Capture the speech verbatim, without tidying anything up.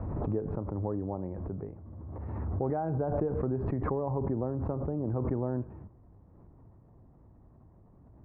to get something where you're wanting it to be. Well guys, that's it for this tutorial. Hope you learned something, and hope you learned